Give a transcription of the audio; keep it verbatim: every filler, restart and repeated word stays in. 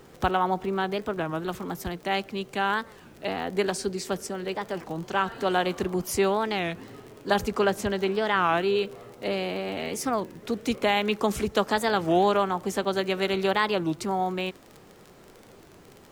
Parlavamo prima del problema della formazione tecnica, eh, della soddisfazione legata al contratto, alla retribuzione, l'articolazione degli orari, eh, sono tutti temi, conflitto a casa e lavoro, no? Questa cosa di avere gli orari all'ultimo momento.